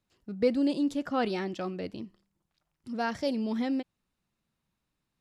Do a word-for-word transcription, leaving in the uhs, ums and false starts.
بدون اینکه کاری انجام بدین. و خیلی مهمه